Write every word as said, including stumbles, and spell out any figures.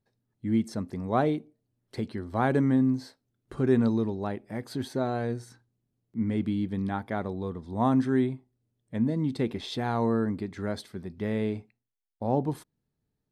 You eat something light, take your vitamins, put in a little light exercise, maybe even knock out a load of laundry, and then you take a shower and get dressed for the day, all before